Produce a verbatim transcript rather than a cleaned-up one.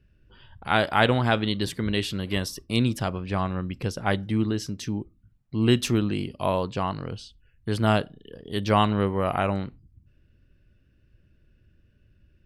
I, I don't have any discrimination against any type of genre because I do listen to literally all genres. There's not a genre where I don't